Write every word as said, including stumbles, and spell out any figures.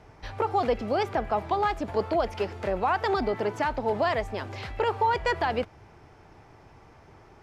Проходить виставка в Палаці Потоцьких. Триватиме до тридцятого вересня. Приходьте та від...